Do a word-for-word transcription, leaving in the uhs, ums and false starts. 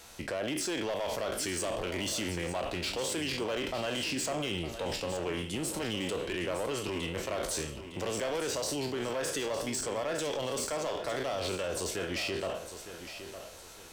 И коалиции, глава фракции «За прогрессивные» Мартин Шкосович говорит о наличии сомнений в том, что новое единство не ведет переговоры с другими фракциями. В разговоре со службой новостей Латвийского радио он рассказал, когда ожидается следующий этап.